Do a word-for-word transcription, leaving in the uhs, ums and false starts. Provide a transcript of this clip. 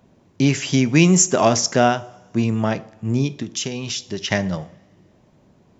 If he wins the Oscar we might need to change the channel.